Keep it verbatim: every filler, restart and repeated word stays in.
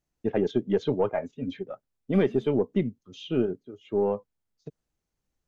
题材也是也是我感兴趣的，因为其实我并不是就是说